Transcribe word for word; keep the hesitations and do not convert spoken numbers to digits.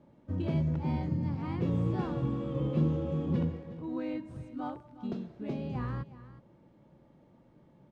Get and handsome with smoky gray eyes.